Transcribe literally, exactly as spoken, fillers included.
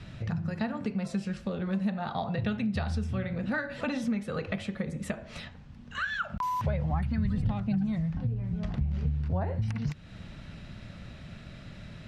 Like, I don't think my sister's flirting with him at all, and I don't think Josh is flirting with her, but it just makes it like extra crazy. So wait, why can't we just talk in here? What?